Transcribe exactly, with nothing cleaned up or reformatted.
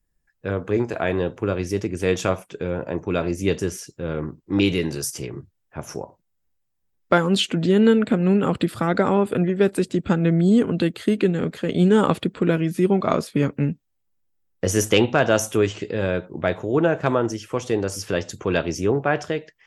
äh, bringt eine polarisierte Gesellschaft äh, ein polarisiertes äh, Mediensystem hervor. Bei uns Studierenden kam nun auch die Frage auf, inwieweit sich die Pandemie und der Krieg in der Ukraine auf die Polarisierung auswirken. Es ist denkbar, dass durch äh, bei Corona kann man sich vorstellen, dass es vielleicht zur Polarisierung beiträgt.